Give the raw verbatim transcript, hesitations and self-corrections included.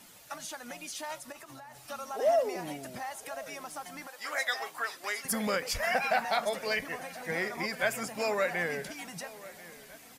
I'm just trying to make these tracks, make them last. Got a lot ahead of me. I hate the past. Gotta be a massage to me, but you hang out with Crip way too much. I don't blame you. He, he, that's his flow right there.